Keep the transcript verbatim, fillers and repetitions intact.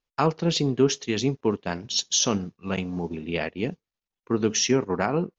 Altres indústries importants són la immobiliària, producció rural,